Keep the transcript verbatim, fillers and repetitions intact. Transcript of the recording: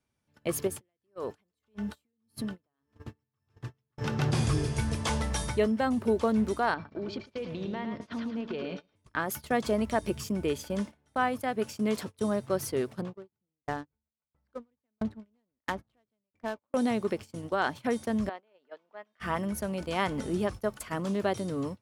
에스비에스 라디오 간추린 주요 뉴스입니다. 연방보건부가 오십 세 미만 성인에게 아스트라제네카 백신 대신 파이자 백신을 접종할 것을 권고했습니다. 스코모리스 연방총리는 아스트라제네카 코로나십구 백신과 혈전 간의 연관 가능성에 대한 의학적 자문을 받은 후